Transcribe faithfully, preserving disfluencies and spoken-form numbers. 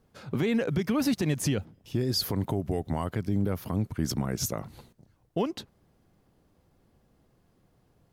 Wen begrüße ich denn jetzt hier? Hier ist von Coburg Marketing der Frank Priesmeister. Und?